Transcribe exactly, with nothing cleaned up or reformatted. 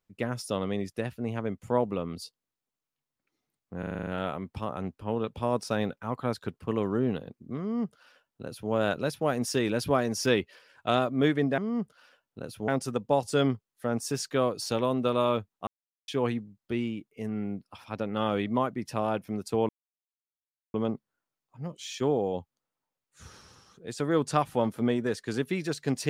Gaston, I mean, he's definitely having problems. Uh, and and Pard saying Alcaraz could pull a Rune. Mm, let's wait. Let's wait and see. Let's wait and see. Uh, moving down. Let's down to the bottom. Francisco Cerundolo. I'm sure he'd be in. I don't know. He might be tired from the tournament. I'm not sure. It's a real tough one for me. This because if he just continues